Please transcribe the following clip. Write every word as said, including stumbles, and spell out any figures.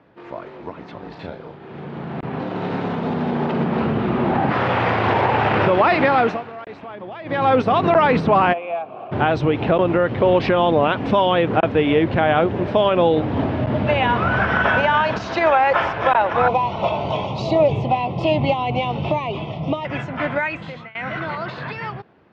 Fight right on his tail. The wave yellows on the raceway, the wave yellows on the raceway as we come under a caution on lap five of the U K Open final. Here, behind Stewart, well, we're about, Stewart's about two behind Jan Frank. Might be some good racing now. No, Stewart.